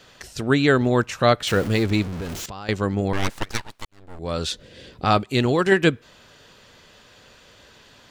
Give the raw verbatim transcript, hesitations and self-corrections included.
three or more trucks, or it may have even been five or more. I forget what the number was. Um, in order to